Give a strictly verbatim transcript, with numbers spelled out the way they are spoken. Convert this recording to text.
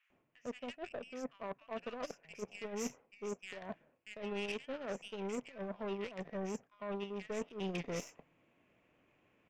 A significant use of Orthodox Christians is the veneration of saints and holy icons or religious images.